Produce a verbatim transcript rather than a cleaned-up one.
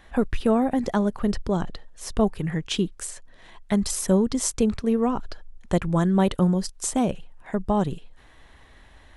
Her pure and eloquent blood spoke in her cheeks, and so distinctly wrought that one might almost say her body.